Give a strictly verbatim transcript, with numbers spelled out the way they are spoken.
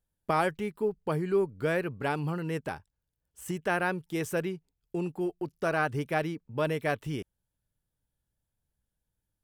पार्टीको पहिलो गैर ब्राह्मण नेता सीताराम केसरी उनको उत्तराधिकारी बनेका थिए।